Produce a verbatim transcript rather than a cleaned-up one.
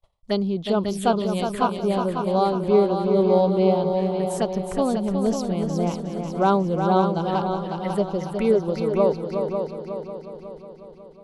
Then he jumped suddenly and caught the end of the long beard of the little old man, and set to pulling him this way and that, round and round the hut, as if his beard was a rope.